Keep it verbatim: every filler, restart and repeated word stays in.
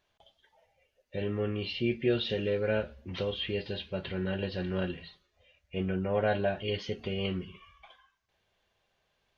El municipio celebra dos fiestas patronales anuales, en honor a la Stm.